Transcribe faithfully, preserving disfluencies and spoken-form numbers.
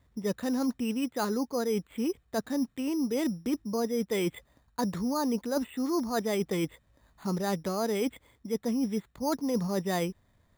जखन हम टीवी चालू करैत छी तखन तीन बेर बीप बजैत अछि आ धुआं निकलब शुरू भऽ जाइत अछि। हमरा डर अछि जे कहीं विस्फोट नहि भऽ जाय।